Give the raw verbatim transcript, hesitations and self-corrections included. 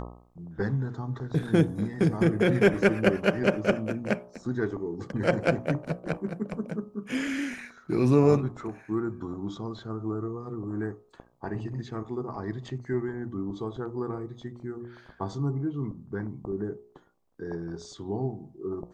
Ben de tam tersine niye abi bir ısındı, bir ısındım sıcacık oldu. O zaman Abi çok böyle duygusal şarkıları var. Böyle hareketli şarkıları ayrı çekiyor beni. Duygusal şarkıları ayrı çekiyor. Aslında biliyorsun ben böyle e, slow e,